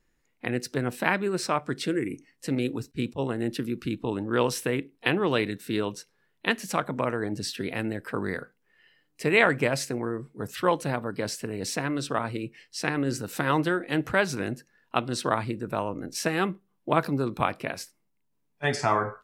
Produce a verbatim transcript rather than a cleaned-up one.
And it's been a fabulous opportunity to meet with people and interview people in real estate and related fields and to talk about our industry and their career. Today, our guest, and we're, we're thrilled to have our guest today, is Sam Mizrahi. Sam is the founder and president of Mizrahi Development. Sam, welcome to the podcast. Thanks, Howard.